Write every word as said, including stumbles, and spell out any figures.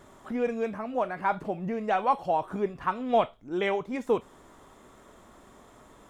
คืนเงินทั้งหมดนะครับผมยืนยันว่าขอคืนทั้งหมดเร็วที่สุด